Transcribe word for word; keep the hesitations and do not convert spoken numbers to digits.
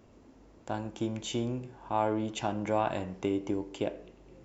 Tan Kim Ching Harichandra and Tay Teow Kiat